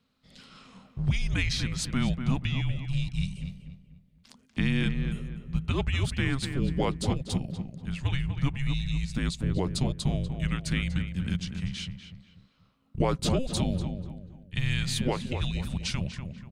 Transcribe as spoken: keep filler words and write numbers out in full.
We Nation is spelled W E E. And the W stands for Watoto. It's really W E E stands for Watoto Entertainment and Education. Watoto is Swahili for children.